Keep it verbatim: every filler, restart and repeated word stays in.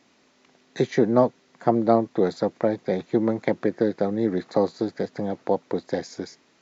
it should not come down to A surprise that human capital is the only resource that Singapore possesses